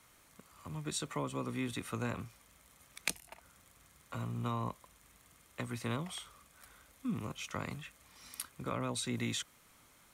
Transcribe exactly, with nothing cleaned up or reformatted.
I'm a bit surprised why they've used it for them and not everything else. Hmm, that's strange. We've got our L C D